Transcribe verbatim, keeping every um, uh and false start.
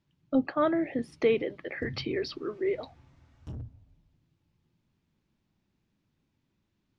O'Connor has stated that her tears were real.